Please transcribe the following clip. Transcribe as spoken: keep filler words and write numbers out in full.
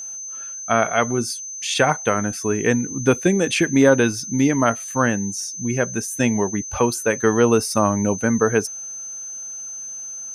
I, I was shocked, honestly. And the thing that tripped me out is me and my friends, we have this thing where we post that Gorillaz song, November Has